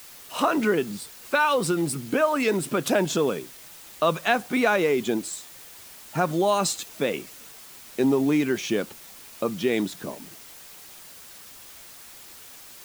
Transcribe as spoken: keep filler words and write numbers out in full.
hundreds, thousands, billions potentially of F B I agents have lost faith in the leadership of James Comey.